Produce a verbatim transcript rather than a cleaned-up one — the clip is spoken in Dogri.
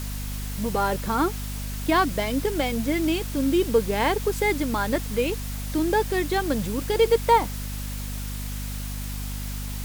मबारखां! क्या बैंक मैनेजर ने तुं'दी बगैर कुसै जमानत दे तुं'दा कर्जा मंजूर करी दित्ता ऐ?